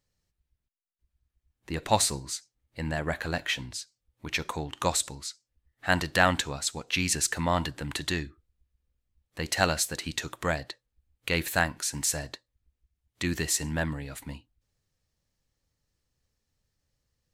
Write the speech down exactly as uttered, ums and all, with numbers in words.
The apostles, in their recollections, which are called Gospels, handed down to us what Jesus commanded them to do. They tell us that he took bread, gave thanks and said, "Do this in memory of me."